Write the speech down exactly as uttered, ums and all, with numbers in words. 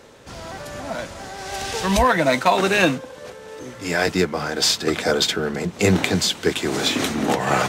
All right. For Morgan, I called it in. The idea behind a stake out is to remain inconspicuous, you moron.